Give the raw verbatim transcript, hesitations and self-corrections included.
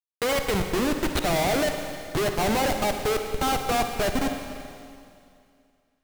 एक नीक छल जे हमर अपेक्षा सँ बहुत